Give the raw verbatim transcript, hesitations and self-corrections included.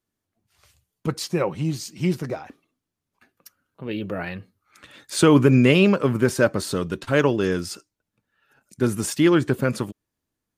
but still, he's he's the guy. What about you, Brian? So the name of this episode, the title is, does the Steelers defensive